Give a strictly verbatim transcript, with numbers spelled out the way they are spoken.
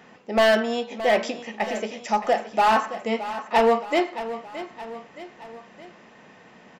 The mommy, then I keep I keep saying chocolate bath, then I will then I will then I will then I will then